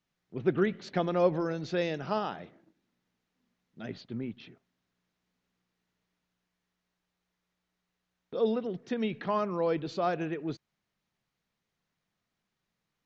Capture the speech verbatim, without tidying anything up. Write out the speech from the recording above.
with the Greeks coming over and saying, "Hi, nice to meet you." So little Timmy Conroy decided it was